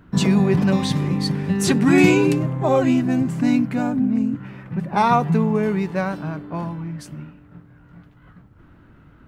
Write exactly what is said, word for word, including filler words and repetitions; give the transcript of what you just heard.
You with no space to breathe or even think of me, without the worry that I'd always leave.